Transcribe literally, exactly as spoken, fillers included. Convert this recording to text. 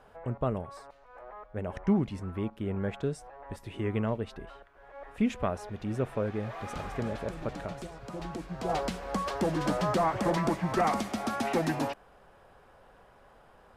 und Balance. Wenn auch du diesen Weg gehen möchtest, bist du hier genau richtig. Viel Spaß mit dieser Folge des Aus dem F F Podcasts.